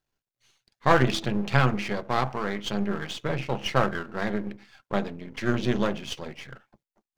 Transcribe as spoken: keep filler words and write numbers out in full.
Hardyston Township operates under a special charter granted by the New Jersey Legislature.